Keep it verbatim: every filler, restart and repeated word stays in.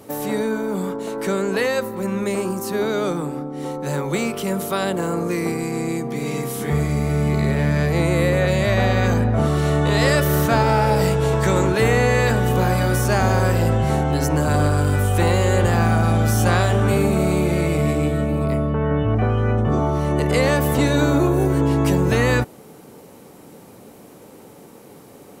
If you could live with me too, then we can finally be free. Yeah, yeah, yeah. If I could live by your side, there's nothing else I need. And if you